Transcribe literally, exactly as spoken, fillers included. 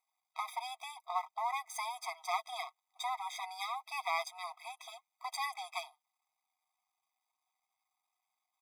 अफरीदी और ओरकज़ई जनजातियां जो रोशनियों के राज में उभरी थी कुचल दी गई।